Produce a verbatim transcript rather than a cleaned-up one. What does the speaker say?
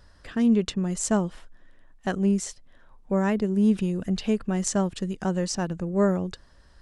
kinder to myself, at least, were I to leave you and take myself to the other side of the world.